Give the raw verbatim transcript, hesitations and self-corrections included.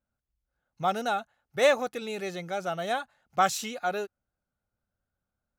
मानोना बे ह'टेलनि रेजेंगा जानाया बासि आरो